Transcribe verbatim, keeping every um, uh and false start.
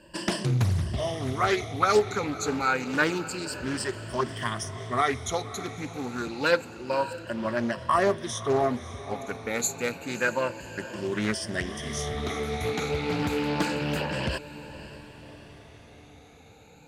All right, welcome to my nineties music podcast, where I talk to the people who lived, loved, and were in the eye of the storm of the best decade ever, the glorious nineties.